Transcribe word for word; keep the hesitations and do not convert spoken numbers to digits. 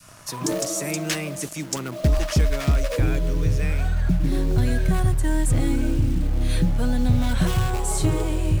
Two with the same lanes. If you wanna pull the trigger, all you gotta do is aim. All you gotta do is aim. Pulling on my heartstrings.